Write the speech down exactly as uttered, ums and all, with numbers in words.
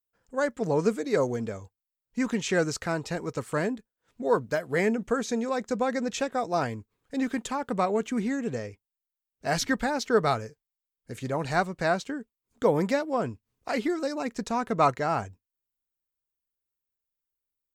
right below the video window. You can share this content with a friend, or that random person you like to bug in the checkout line, and you can talk about what you hear today. Ask your pastor about it. If you don't have a pastor, go and get one. I hear they like to talk about God.